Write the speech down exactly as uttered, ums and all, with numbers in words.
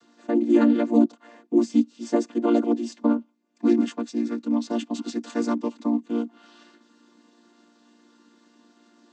familiale, la vôtre, aussi qui s'inscrit dans la grande histoire. Oui, mais je crois que c'est exactement ça. Je pense que c'est très important que